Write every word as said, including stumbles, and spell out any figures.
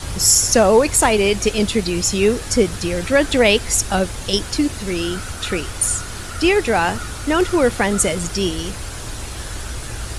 So excited to introduce you to Deirdre Drakes of eight two three Treats. Deirdre, known to her friends as Dee,